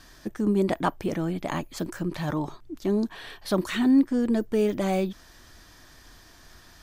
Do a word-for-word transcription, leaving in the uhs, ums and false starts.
គឺមានតែ ten percent ដែលអាចសង្ឃឹមថារស់អញ្ចឹងសំខាន់គឺនៅពេលដែល